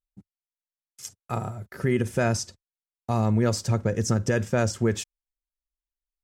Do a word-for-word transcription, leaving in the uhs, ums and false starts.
uh, Creative Fest. Um, we also talk about It's Not Dead Fest, which